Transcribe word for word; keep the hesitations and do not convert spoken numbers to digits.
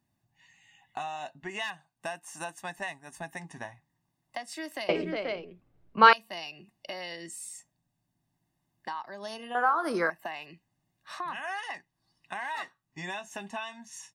Uh, but yeah, that's that's my thing. That's my thing today. That's your thing. Your thing. My thing is not related at all to your thing. Huh. All right. All right. You know, sometimes